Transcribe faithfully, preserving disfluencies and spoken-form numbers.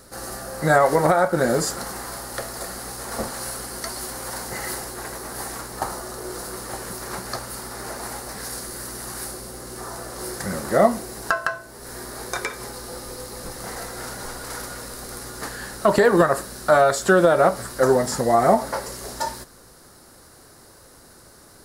Now, what will happen is, there we go. Okay, we're going to uh, stir that up every once in a while.